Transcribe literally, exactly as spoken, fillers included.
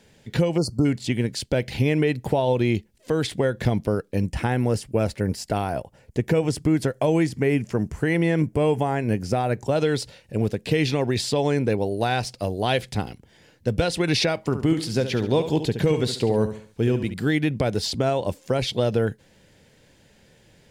Tecovas boots, you can expect handmade quality, first wear comfort, and timeless Western style. Tecovas boots are always made from premium bovine and exotic leathers, and with occasional resoling, they will last a lifetime. The best way to shop for boots is at your local Tecovas store, where you'll be greeted by the smell of fresh leather.